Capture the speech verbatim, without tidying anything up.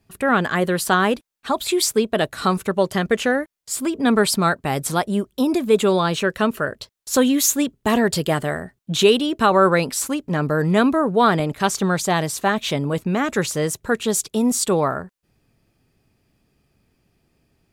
on either side helps you sleep at a comfortable temperature. Sleep Number smart beds let you individualize your comfort, so you sleep better together. J D Power ranks Sleep Number number one in customer satisfaction with mattresses purchased in-store.